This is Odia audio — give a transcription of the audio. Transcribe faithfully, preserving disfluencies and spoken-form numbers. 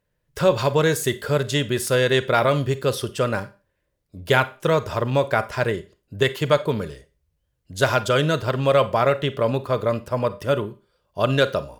ନିଶ୍ଚିତ ଭାବରେ ଶିଖରଜୀ ବିଷୟରେ ପ୍ରାରମ୍ଭିକ ସୂଚନା ଜ୍ଞାତ୍ରଧର୍ମକାଥାରେ ଦେଖିବାକୁ ମିଳେ, ଯାହା ଜୈନଧର୍ମର ବାରଟି ପ୍ରମୁଖ ଗ୍ରନ୍ଥ ମଧ୍ୟରୁ ଅନ୍ୟତମ ।